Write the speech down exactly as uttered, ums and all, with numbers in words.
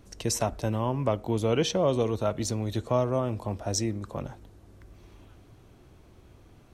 که ثبت نام و گزارش آزار و تبعیض محیط کار را امکان پذیر می‌کند.